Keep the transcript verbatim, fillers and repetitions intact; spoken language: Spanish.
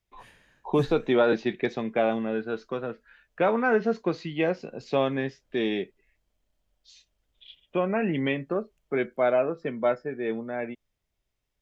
Justo te iba a decir que son cada una de esas cosas. Cada una de esas cosillas son este, son alimentos preparados en base de una harina